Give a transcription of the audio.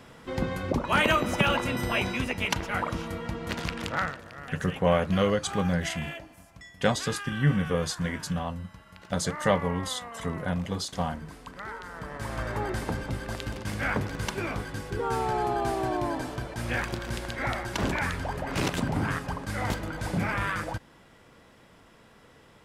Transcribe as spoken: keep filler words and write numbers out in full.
Why don't skeletons play music in church? It required no explanation, just as the universe needs none, as it travels through endless time.